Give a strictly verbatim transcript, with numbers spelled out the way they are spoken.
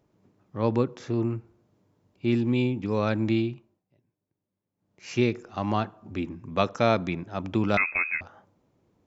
Robert Soon, Hilmi Johandi, Shaikh Ahmad Bin Bakar Bin Abdullah.